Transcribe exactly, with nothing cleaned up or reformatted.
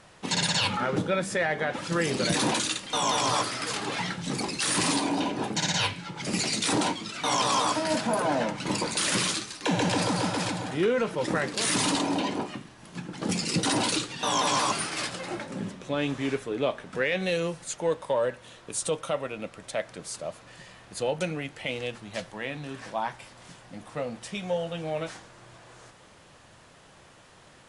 I was gonna say I got three, but I didn't. Beautiful, Frank. It's playing beautifully. Look, brand new scorecard. It's still covered in the protective stuff. It's all been repainted. We have brand new black and chrome T-molding on it.